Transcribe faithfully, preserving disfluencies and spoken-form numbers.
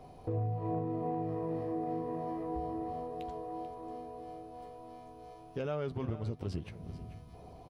Y a la vez volvemos a tresillo.